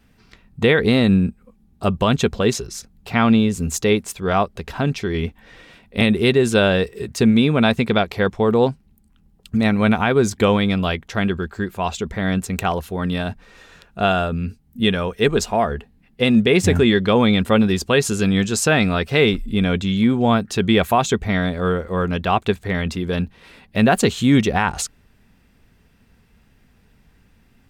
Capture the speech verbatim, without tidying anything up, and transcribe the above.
they're in a bunch of places, counties and states throughout the country. And it is a, to me, when I think about Care Portal, man, when I was going and like trying to recruit foster parents in California, um, you know, it was hard. And basically yeah. you're going in front of these places and you're just saying like, hey, you know, do you want to be a foster parent or, or an adoptive parent even? And that's a huge ask.